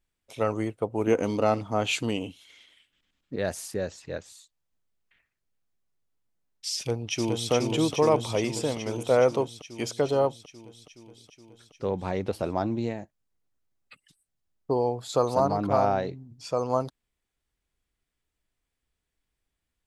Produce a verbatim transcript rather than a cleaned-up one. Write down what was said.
रणवीर कपूर या Imran Hashmi? Yes yes yes Sanju. Sanju थोड़ा भाई से मिलता है, तो इसका जवाब तो भाई तो सलमान भी है। तो सलमान सलमान खान। भाई। सलमान